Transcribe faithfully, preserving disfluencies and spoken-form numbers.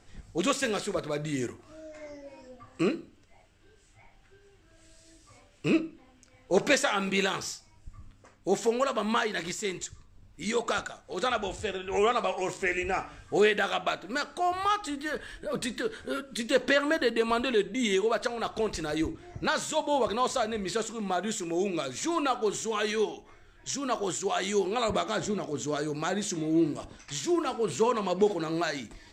Ozo senga so bato ba diero. Hmm? Hmm? Opesa ambulance. Ofongola ba mai na kisentu. Yo kaka, ozana ba ozana ba orphelinat, oedaka bato. Mais comment tu te, tu te, tu te permets de demander le diero ba tanga na compte na yo. Na zobo wa na osa ne mission sur Marius Mounga. Jouna ko zoyo. Jouna ko zoyo. Ngala ba ka jouna ko zoyo. Marius Mounga. Jouna ko zona maboko na ngai.